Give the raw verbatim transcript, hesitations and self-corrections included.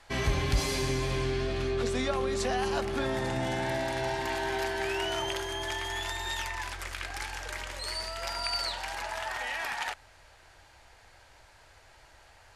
'Cause they always have been.